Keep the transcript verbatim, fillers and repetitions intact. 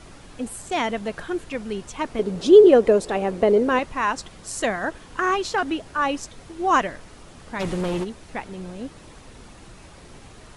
Instead of the comfortably tepid, genial ghost I have been in my past, sir, I shall be iced water, cried the lady, threateningly.